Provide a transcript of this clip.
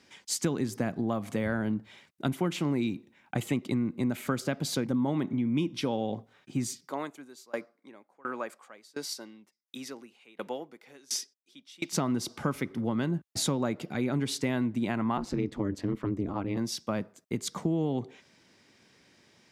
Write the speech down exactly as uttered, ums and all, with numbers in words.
still is that love there. And unfortunately, I think in, in the first episode, the moment you meet Joel, he's going through this like, you know, quarter life crisis and easily hateable because he cheats on this perfect woman. So like, I understand the animosity towards him from the audience, but it's cool